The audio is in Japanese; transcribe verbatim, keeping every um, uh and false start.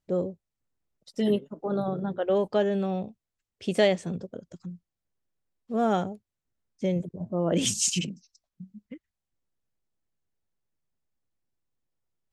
と、普通にそこのなんかローカルのピザ屋さんとかだったかなは、全然おかわりし。